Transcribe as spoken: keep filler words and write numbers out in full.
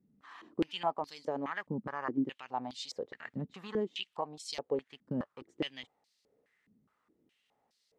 Continua conferința anuală Cooperarea dintre Parlament și societatea civilă și Comisia Politică Externă